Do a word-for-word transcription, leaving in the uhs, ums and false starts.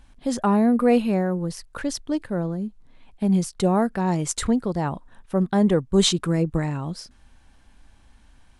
His iron-gray hair was crisply curly, and his dark eyes twinkled out from under bushy gray brows.